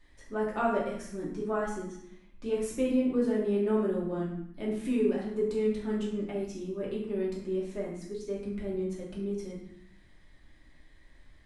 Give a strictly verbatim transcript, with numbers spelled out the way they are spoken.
Like other excellent devices, the expedient was only a nominal one, and few out of the doomed one hundred eighty were ignorant of the offence which their companions had committed.